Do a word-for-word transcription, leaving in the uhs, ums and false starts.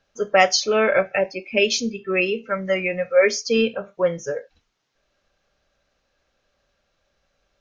a Bachelor of Education degree from the University of Windsor.